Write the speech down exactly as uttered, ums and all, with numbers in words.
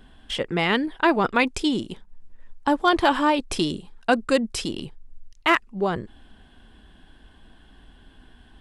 Shit, man, I want my tea. I want a high tea, a good tea. At one.